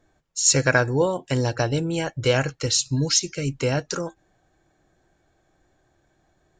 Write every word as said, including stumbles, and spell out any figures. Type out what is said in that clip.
Se graduó en la Academia de Artes Música y Teatro.